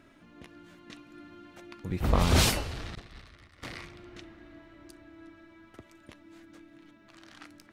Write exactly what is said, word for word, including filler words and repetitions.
We'll be fine.